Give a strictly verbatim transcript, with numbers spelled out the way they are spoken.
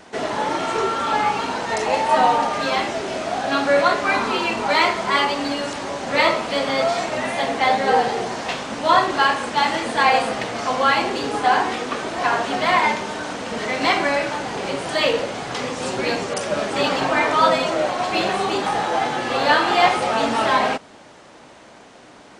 Okay, so here, number one forty, Brent Avenue, Brent Village, San Pedro. One box family size Hawaiian pizza. Copy that. Remember, it's late. It's free. Thank you for calling Prince Pizza, the yummiest pizza.